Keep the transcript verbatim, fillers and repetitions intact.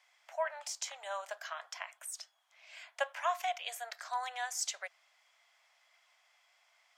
Important to know the context. The prophet isn't calling us to re-